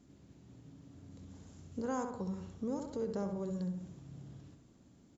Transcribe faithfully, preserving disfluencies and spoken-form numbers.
дракула мертвые довольны